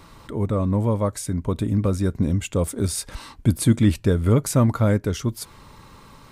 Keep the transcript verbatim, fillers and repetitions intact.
oder Novavax, den proteinbasierten Impfstoff, ist bezüglich der Wirksamkeit, der Schutz